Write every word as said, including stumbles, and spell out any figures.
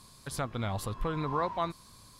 There's something else. Let's put in the rope on.